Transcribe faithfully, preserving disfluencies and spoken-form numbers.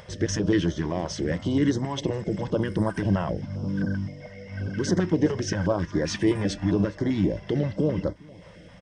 As percevejas de laço é que eles mostram um comportamento maternal. Você vai poder observar que as fêmeas cuidam da cria, tomam conta,